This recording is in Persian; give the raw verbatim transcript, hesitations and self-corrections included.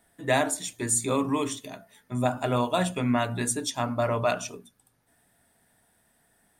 درسش بسیار رشد کرد و علاقه‌اش به مدرسه چند برابر شد.